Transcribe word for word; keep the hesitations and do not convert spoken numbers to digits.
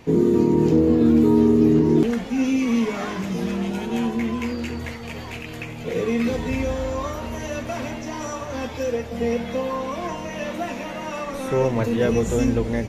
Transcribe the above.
so much जाएगा तो इन लोग ने